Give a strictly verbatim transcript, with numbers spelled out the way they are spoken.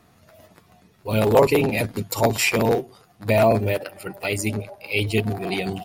While working at the talk show, Bell met advertising agent William